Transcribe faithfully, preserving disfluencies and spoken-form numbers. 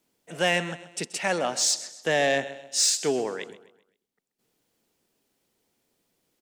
them to tell us their story.